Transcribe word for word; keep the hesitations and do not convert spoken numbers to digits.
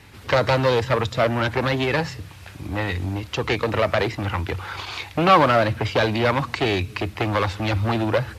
tratando de desabrocharme una cremallera, me, me choqué contra la pared y se me rompió. No hago nada en especial, digamos que, que tengo las uñas muy duras,